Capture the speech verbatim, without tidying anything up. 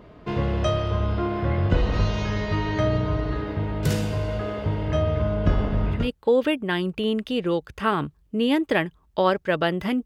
में Covid nineteen की रोकथाम, नियंत्रण और प्रबंधन